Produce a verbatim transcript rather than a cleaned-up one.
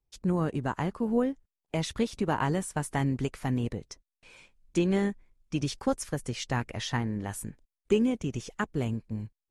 Nicht nur über Alkohol, er spricht über alles, was deinen Blick vernebelt. Dinge, die dich kurzfristig stark erscheinen lassen. Dinge, die dich ablenken,